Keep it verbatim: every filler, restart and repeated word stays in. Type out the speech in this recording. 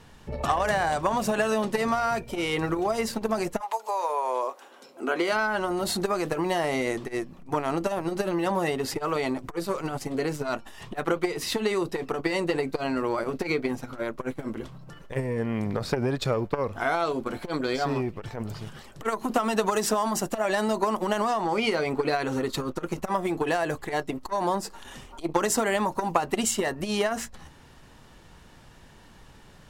Ahora vamos a hablar de un tema que en Uruguay es un tema que está un poco... En realidad no, no es un tema que termina de... de bueno, no, no terminamos de dilucidarlo bien, por eso nos interesa dar. La propiedad, si yo le digo a usted propiedad intelectual en Uruguay, ¿usted qué piensa, Javier, por ejemplo? En, no sé, derecho de autor. Agadu, por ejemplo, digamos. Sí, por ejemplo, sí. Pero justamente por eso vamos a estar hablando con una nueva movida vinculada a los derechos de autor, que está más vinculada a los Creative Commons, y por eso hablaremos con Patricia Díaz,